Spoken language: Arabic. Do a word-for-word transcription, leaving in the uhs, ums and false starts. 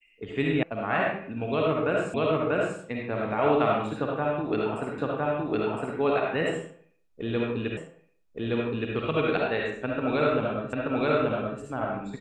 الفيلم يعني معاك لمجرد بس مجرد بس انت متعود على الموسيقى بتاعته اللي حصلت الموسيقى بتاعته اللي حصلت جوه الاحداث، اللي اللي اللي, اللي بترتبط بالاحداث. فانت مجرد لما فانت مجرد لما تسمع الموسيقى